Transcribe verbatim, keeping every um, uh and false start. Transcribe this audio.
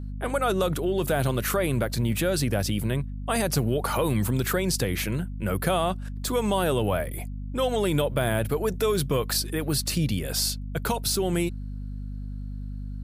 And when I lugged all of that on the train back to New Jersey that evening, I had to walk home from the train station, no car, to a mile away. Normally not bad, but with those books, it was tedious. A cop saw me